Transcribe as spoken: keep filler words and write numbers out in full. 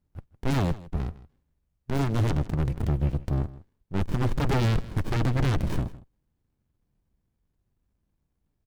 ではやっぱ、にじゅうにの頃に比べると、街の人出ははち割ぐらいでしょう。